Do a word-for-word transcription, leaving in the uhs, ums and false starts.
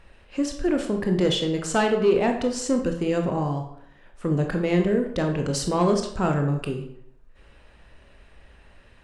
His pitiful condition excited the active sympathy of all, from the commander down to the smallest powder monkey.